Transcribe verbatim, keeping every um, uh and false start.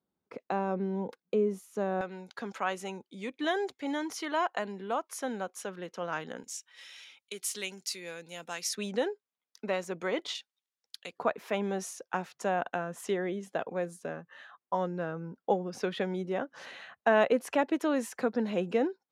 um, is um, comprising Jutland Peninsula and lots and lots of little islands. It's linked to uh, nearby Sweden. There's a bridge, uh, quite famous after a series that was uh, on um, all the social media. Uh, its capital is Copenhagen.